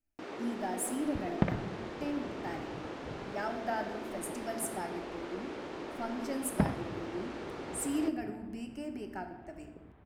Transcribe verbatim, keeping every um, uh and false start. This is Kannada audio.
ಈಗ ಸೀರೆಗಳನ್ನು ಉಟ್ಟೇ ಉಡ್ತಾರೆ. ಯಾವುದಾದ್ರೂ ಫೆಸ್ಟಿವಲ್ಸ್ಗಾಗಿರ್ಬೋದು, ಫಂಕ್ಷನ್ಸ್ಗಾಗಿರ್ಬೋದು ಸೀರೆಗಳು ಬೇಕೇ ಬೇಕಾಗುತ್ತವೆ.